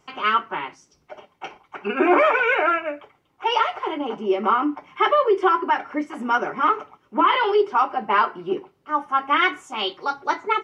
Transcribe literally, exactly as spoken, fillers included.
outburst. Hey, I got an idea, Mom. How about we talk about Chris's mother, huh? Why don't we talk about you? Oh, for God's sake, look, let's not